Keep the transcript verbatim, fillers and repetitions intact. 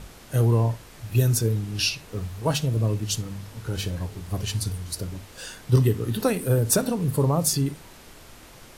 euro więcej niż właśnie w analogicznym okresie roku dwa tysiące dwudziestego drugiego. I tutaj Centrum Informacji